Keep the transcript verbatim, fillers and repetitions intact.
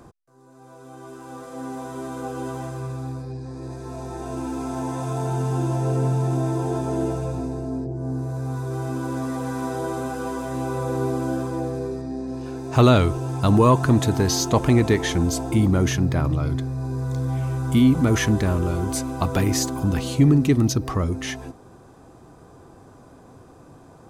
Hello and welcome to this Stopping Addictions eMotion download. eMotion downloads are based on the Human Givens approach